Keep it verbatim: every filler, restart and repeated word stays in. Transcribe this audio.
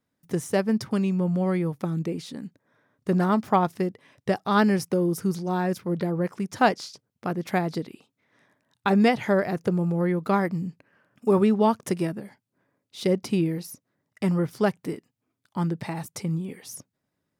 the seven twenty Memorial Foundation, the nonprofit that honors those whose lives were directly touched by the tragedy. I met her at the Memorial Garden, where we walked together, shed tears, and reflected on the past ten years.